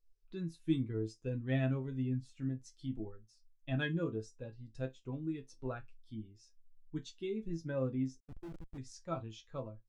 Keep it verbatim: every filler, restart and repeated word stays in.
Captain's fingers then ran over the instrument's keyboards, and I noticed that he touched only its black keys, which gave his melodies a Scottish color.